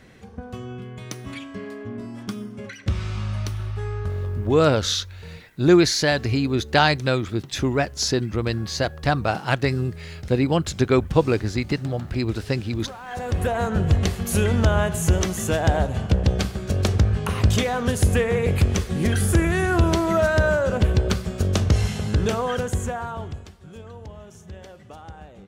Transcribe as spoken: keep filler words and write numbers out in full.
Worse, Lewis said he was diagnosed with Tourette's syndrome in September, adding that he wanted to go public as he didn't want people to think he was tonight's sunset. I can't mistake you see word. Know the sound.